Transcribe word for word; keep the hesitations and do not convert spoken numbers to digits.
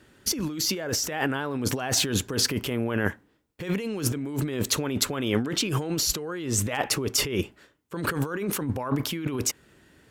Lucy Lucy out of Staten Island was last year's Brisket King winner. Pivoting was the movement of twenty twenty, and Richie Holmes' story is that to a T. From converting from barbecue to a